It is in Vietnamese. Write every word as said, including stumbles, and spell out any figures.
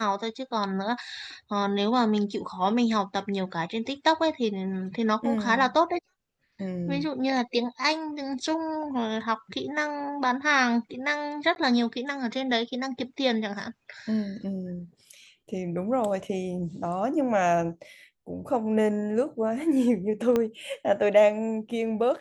nào thôi, chứ còn nữa, ờ, nếu mà mình chịu khó mình học tập nhiều cái trên TikTok ấy thì thì nó cũng khá là Ừm. tốt đấy. Ví Ừm. dụ như là tiếng Anh, tiếng Trung, rồi học kỹ năng bán hàng, kỹ năng rất là nhiều kỹ năng ở trên đấy, kỹ năng kiếm tiền chẳng hạn. Ừm, ừm. Thì đúng rồi, thì đó, nhưng mà cũng không nên lướt quá nhiều như tôi. À, tôi đang kiêng bớt